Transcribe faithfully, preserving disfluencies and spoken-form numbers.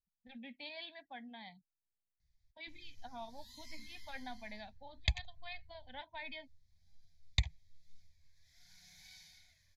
जो डिटेल में पढ़ना है कोई भी, हाँ वो खुद ही पढ़ना पड़ेगा। कोचिंग में तुमको एक रफ आइडिया